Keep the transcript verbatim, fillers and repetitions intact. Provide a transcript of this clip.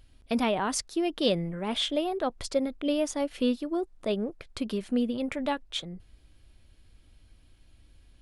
And I ask you again, rashly and obstinately as I fear you will think, to give me the introduction.